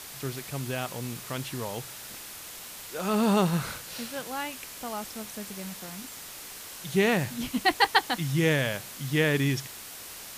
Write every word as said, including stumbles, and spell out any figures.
or as it comes out on Crunchyroll. Uh, Is it like the last two episodes of Game of Thrones? Yeah. yeah. Yeah, it is.